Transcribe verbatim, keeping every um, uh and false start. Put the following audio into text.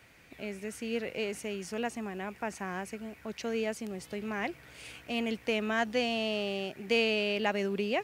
Es decir, eh, se hizo la semana pasada, hace ocho días si no estoy mal, en el tema de, de la veeduría.